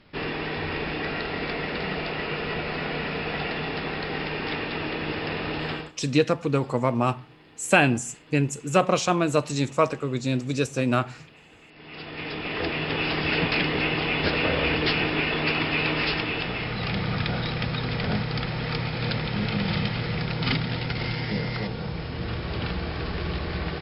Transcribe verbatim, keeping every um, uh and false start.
Czy dieta pudełkowa ma sens? Więc zapraszamy za tydzień w czwartek o godzinie dwudziestej na